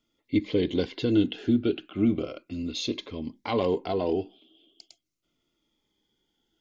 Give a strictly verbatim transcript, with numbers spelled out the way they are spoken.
He played Lieutenant Hubert Gruber in the sitcom 'Allo 'Allo!